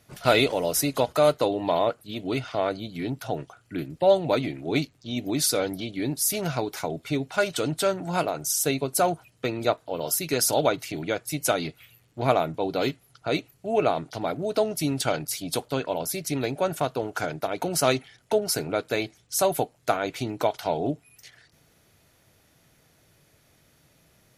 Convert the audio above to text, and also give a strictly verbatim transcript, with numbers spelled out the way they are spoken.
喺俄羅斯國家杜馬議會下議院同聯邦委員會議會上議院先後投票批准將烏克蘭四個州併入俄羅斯嘅所謂條約之際，烏克蘭部隊喺烏南同埋烏東戰場持續對俄羅斯佔領軍發動強大攻勢，攻城略地，收復大片國土。